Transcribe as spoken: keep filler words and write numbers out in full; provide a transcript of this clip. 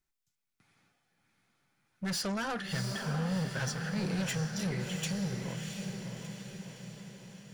This allowed him to move as a free agent player to January.